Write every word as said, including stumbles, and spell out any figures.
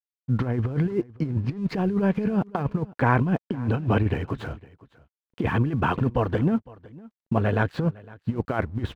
ड्राइभरले इन्जिन चालु राखेर आफ्नो कारमा इन्धन भरिरहेको छ। के हामीले भाग्नु पर्दैन? मलाई लाग्छ यो कार विस्फोट